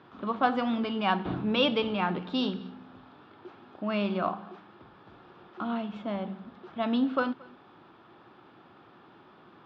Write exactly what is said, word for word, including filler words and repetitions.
Eu vou fazer um delineado, meio delineado aqui, com ele, ó. Ai, sério. Pra mim foi...